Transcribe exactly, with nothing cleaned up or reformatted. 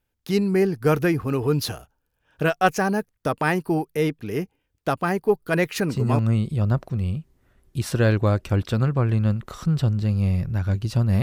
किनमेल गर्दै हुनुहुन्छ र अचानक तपाईँको एपले तपाईँको कनेक्सन गुमाउ... 진영의 연합군이 이스라엘과 결전을 벌리는 큰 전쟁에 나가기 전에